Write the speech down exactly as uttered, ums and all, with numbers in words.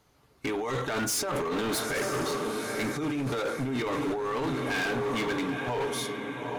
He worked on several newspapers, including the New York World and Evening Post.